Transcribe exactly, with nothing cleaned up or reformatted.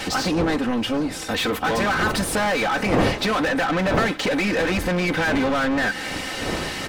I think you made the wrong choice. I should have gone. I do, I have to say. I think, do you know what, I mean, they're very cute. Are these, are these the new pair that you're wearing now?